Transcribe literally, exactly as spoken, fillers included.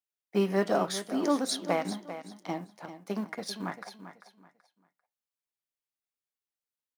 Wy wurde as spilders berne en dat tinke smakke.